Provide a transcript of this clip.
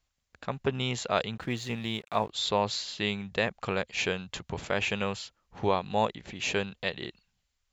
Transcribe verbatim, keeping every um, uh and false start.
companies are increasingly outsourcing debt collection to professionals who are more efficient at it